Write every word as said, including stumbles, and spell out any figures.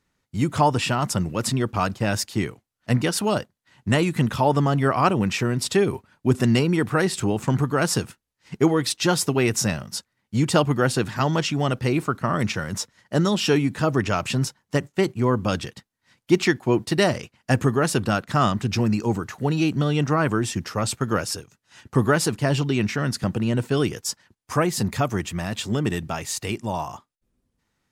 You call the shots on what's in your podcast queue. And guess what? Now you can call them on your auto insurance too with the Name Your Price tool from Progressive. It works just the way it sounds. You tell Progressive how much you want to pay for car insurance, and they'll show you coverage options that fit your budget. Get your quote today at Progressive dot com to join the over twenty-eight million drivers who trust Progressive. Progressive Casualty Insurance Company and Affiliates. Price and coverage match limited by state law.